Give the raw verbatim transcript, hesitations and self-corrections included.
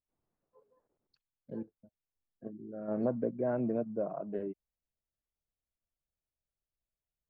ال- المادة الجاية عندي مادة عادية.